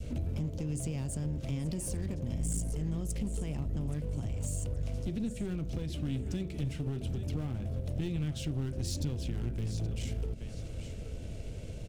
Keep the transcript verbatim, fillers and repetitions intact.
enthusiasm, and assertiveness, and those can play out in the workplace. Even if you're in a place where you think introverts would thrive, being an extrovert is still to your advantage.